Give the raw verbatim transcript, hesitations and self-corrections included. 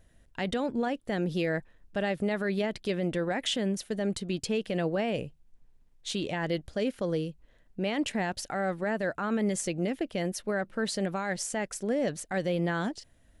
I don't like them here, but I've never yet given directions for them to be taken away." She added playfully, "Man-traps are of rather ominous significance where a person of our sex lives, are they not?"